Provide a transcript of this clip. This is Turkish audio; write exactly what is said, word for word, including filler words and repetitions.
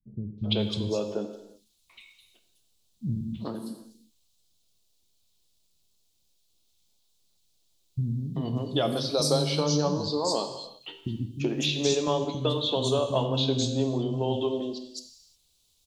Yapacaksın zaten. Aynen. Hı hı. Ya mesela ben şu an yalnızım ama şöyle işimi elime aldıktan sonra anlaşabildiğim, uyumlu olduğum bir